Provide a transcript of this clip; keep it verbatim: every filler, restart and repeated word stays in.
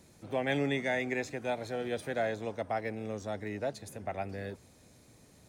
Actualment l'únic ingrés que té la reserva de biosfera és el que paguen els acreditats, que estem parlant de